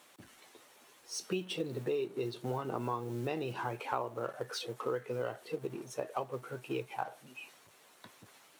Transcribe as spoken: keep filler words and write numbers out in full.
Speech and debate is one among many high-caliber extracurricular activities at Albuquerque Academy.